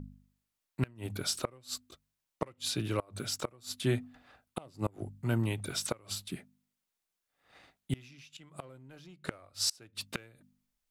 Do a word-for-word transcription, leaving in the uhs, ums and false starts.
Nemějte starost, proč si děláte starosti a znovu nemějte starosti. Ježíš tím ale neříká, seďte